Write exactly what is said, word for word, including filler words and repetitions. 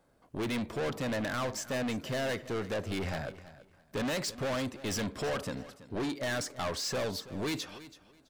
with important and outstanding character that he had. The next point is important. We ask ourselves which